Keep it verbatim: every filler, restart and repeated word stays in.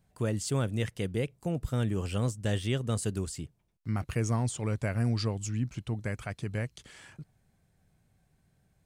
Coalition Avenir Québec comprend l'urgence d'agir dans ce dossier. Ma présence sur le terrain aujourd'hui, plutôt que d'être à Québec,